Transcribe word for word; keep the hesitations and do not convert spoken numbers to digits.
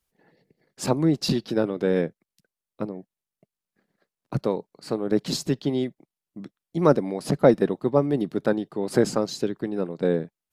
寒い地域なので、あの、あと、その歴史的にぶ今でも世界でろくばんめに豚肉を生産している国なので、